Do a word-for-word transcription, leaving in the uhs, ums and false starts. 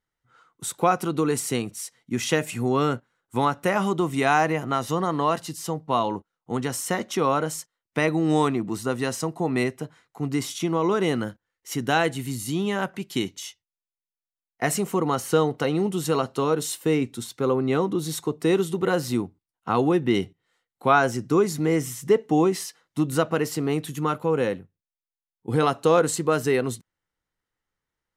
Os quatro adolescentes e o chefe Juan vão até a rodoviária na zona norte de São Paulo, onde às sete horas pegam um ônibus da Aviação Cometa com destino a Lorena, cidade vizinha a Piquete. Essa informação está em um dos relatórios feitos pela União dos Escoteiros do Brasil, a U E B, quase dois meses depois do desaparecimento de Marco Aurélio. O relatório se baseia nos